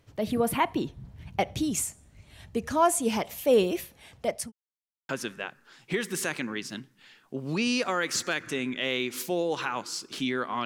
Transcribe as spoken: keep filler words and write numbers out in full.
that he was happy, at peace, because he had faith that to because of that. Here's the second reason. We are expecting a full house here on